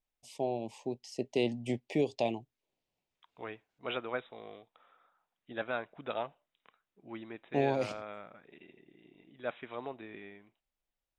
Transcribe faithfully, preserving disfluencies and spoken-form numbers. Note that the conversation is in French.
fond au foot. C'était du pur talent. Oui, moi j'adorais son. Il avait un coup de rein où il mettait. Ouais, euh, et Il a fait vraiment des,